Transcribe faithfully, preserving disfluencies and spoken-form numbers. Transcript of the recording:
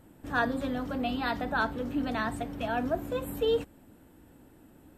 सिखा दूँ, जिन लोगों को नहीं आता तो आप लोग भी बना सकते हैं और मुझसे सीख